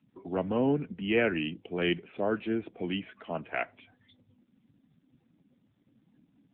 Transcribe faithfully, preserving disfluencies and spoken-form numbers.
Ramon Bieri played Sarge's police contact.